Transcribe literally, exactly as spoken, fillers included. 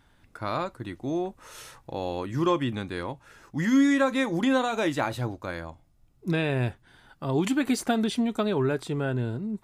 그리고 어, 유럽이 있는데요. 유일하게 우리나라가 이제 아시아 국가예요. 네. 어, 우즈베키스탄도 십육 강에 올랐지만은